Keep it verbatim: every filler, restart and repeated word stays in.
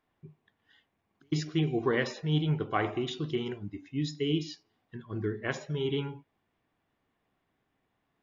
Basically overestimating the bifacial gain on diffuse days and underestimating